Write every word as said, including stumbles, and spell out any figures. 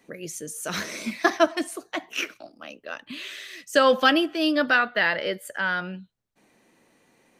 racist song. I was like, oh my God. So funny thing about that, it's, um,